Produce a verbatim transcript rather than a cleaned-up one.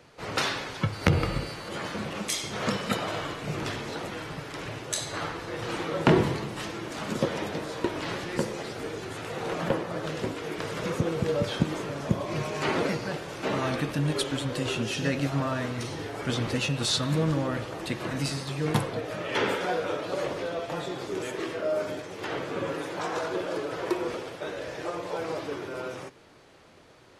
The next presentation. Should I give my presentation to someone or take this is your?